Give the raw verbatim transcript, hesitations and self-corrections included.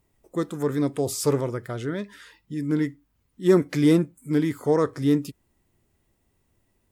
което върви на този сървър, да кажем. И нали, имам клиент, нали, хора, клиенти,